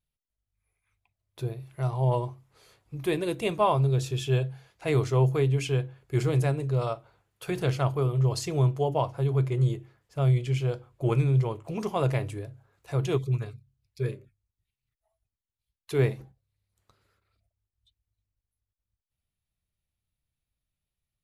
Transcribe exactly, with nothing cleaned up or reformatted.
对，然后对那个电报那个，其实它有时候会就是，比如说你在那个推特上会有那种新闻播报，它就会给你相当于就是国内的那种公众号的感觉，它有这个功能。对对，